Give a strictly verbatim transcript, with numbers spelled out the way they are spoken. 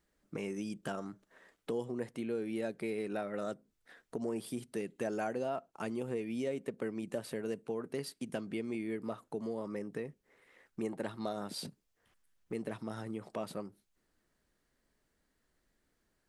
meditan. Todo es un estilo de vida que la verdad, como dijiste, te alarga años de vida y te permite hacer deportes y también vivir más cómodamente mientras más, mientras más años pasan.